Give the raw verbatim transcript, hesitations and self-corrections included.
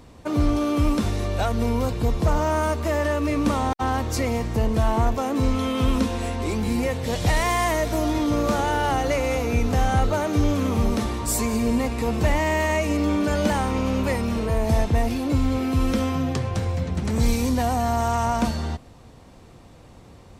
අමුවක පාකරමි මා චේතනාවන් ඉංගියක ඈදුන්නු ආලේ ඉනාවන් සිහිනක බෑඉන්න ලං වෙන්න හැබැහින් වීනා